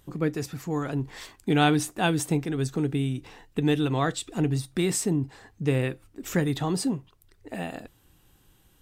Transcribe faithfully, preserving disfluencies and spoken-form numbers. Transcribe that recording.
about this before, and you know I was I was thinking it was going to be the middle of March, and it was basing the Freddie Thompson uh,